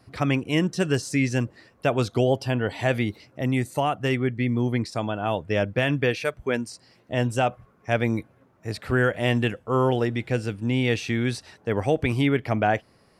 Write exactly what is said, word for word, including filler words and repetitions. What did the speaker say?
coming into the season that was goaltender heavy, and you thought they would be moving someone out. They had Ben Bishop, who ends up having his career ended early because of knee issues. They were hoping he would come back.